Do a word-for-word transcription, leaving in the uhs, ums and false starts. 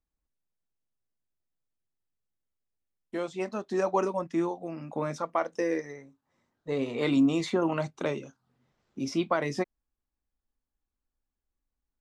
Yo siento, estoy de acuerdo contigo con, con esa parte de, de el inicio de una estrella. Y sí, parece